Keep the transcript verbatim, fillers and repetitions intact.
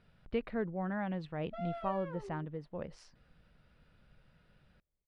Dick heard Warner on his right, and he followed the sound of his voice.